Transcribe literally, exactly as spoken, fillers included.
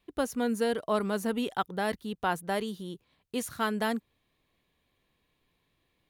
پس منظر اور مذہبی اقدار کی پاسداری ہی اس خاندان